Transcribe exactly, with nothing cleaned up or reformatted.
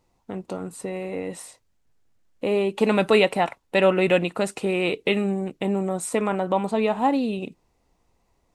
Entonces, eh, que no me podía quedar. Pero lo irónico es que en, en unas semanas vamos a viajar y,